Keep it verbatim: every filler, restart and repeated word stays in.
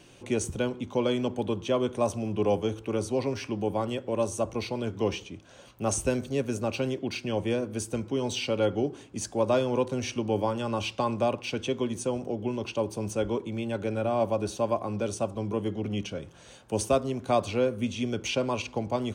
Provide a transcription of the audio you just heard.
orkiestrę i kolejno pododdziały klas mundurowych, które złożą ślubowanie oraz zaproszonych gości. Następnie wyznaczeni uczniowie występują z szeregu i składają rotę ślubowania na sztandar trzeciego Liceum Ogólnokształcącego imienia generała Władysława Andersa w Dąbrowie Górniczej. W ostatnim kadrze widzimy przemarsz kompanii